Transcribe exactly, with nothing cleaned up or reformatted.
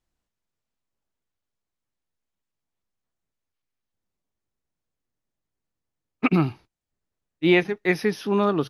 Y ese, ese es uno de los